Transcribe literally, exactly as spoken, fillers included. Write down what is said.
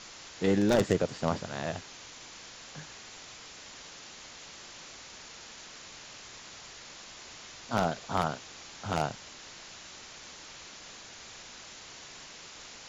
えらい生活してましたね。はい、はい、はい。